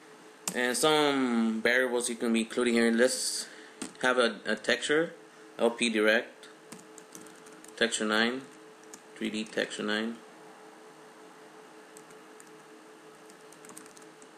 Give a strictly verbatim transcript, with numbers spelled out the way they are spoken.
And some variables you can be including here. Let's have a, a texture, L P Direct, texture nine, three D texture nine.